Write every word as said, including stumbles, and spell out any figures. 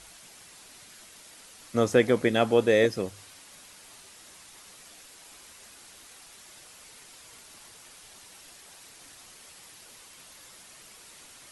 No sé qué opinas vos de eso.